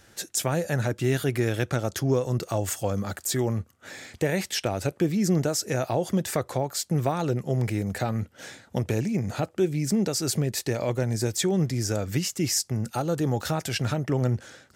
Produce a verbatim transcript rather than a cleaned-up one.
Zweieinhalbjährige Reparatur- und Aufräumaktion. Der Rechtsstaat hat bewiesen, dass er auch mit verkorksten Wahlen umgehen kann. Und Berlin hat bewiesen, dass es mit der Organisation dieser wichtigsten aller demokratischen Handlungen